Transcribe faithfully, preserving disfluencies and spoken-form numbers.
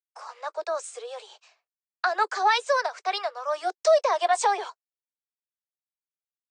こんなことをするより、あのかわいそうな二人の呪いを解いてあげましょうよ。